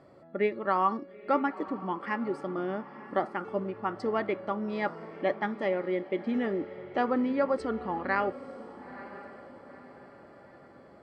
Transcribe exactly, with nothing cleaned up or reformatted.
เรียกร้องก็มักจะถูกมองข้ามอยู่เสมอเพราะสังคมมีความเชื่อว่าเด็กต้องเงียบและตั้งใจเรียนเป็นที่หนึ่งแต่วันนี้เยาวชนของเรา